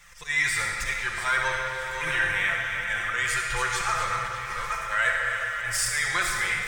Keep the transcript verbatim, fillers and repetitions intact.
Please uh, take your Bible in your hand and raise it towards heaven, all right? And say with me,